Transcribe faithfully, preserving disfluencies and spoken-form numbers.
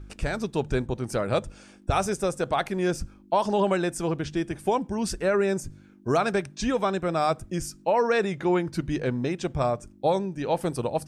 kein so Top zehn Potenzial hat. Das ist das der Buccaneers, auch noch einmal letzte Woche bestätigt von Bruce Arians. Running back Giovanni Bernard is already going to be a major part on the offense oder off